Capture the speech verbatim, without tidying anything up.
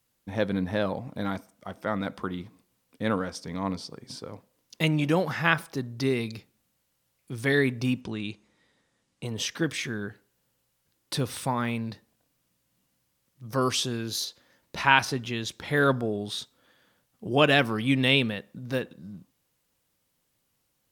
heaven and hell. And I I found that pretty interesting, honestly. So, and you don't have to dig very deeply in Scripture to find verses, passages, parables, whatever, you name it, that